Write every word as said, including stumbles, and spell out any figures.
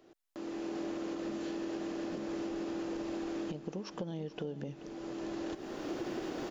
игрушка на ютубе